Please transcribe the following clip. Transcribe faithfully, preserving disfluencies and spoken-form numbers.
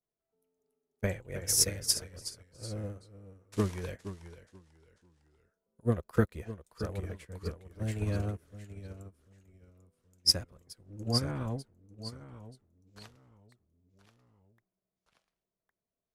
Bam, we have a sand segment. Uh, screw you there. Screw you there. Screw you there. We're gonna crook you. We're gonna crook you. I want to make sure I get plenty of, plenty of saplings. Wow. Wow.